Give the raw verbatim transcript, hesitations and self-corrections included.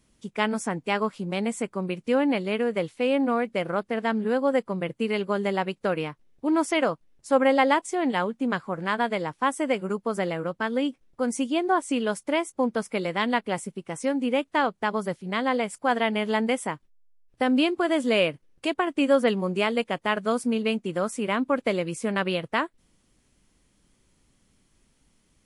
mexicano Santiago Jiménez se convirtió en el héroe del Feyenoord de Rotterdam luego de convertir el gol de la victoria, uno cero, sobre la Lazio en la última jornada de la fase de grupos de la Europa League, consiguiendo así los tres puntos que le dan la clasificación directa a octavos de final a la escuadra neerlandesa. También puedes leer, ¿qué partidos del Mundial de Qatar dos mil veintidós irán por televisión abierta?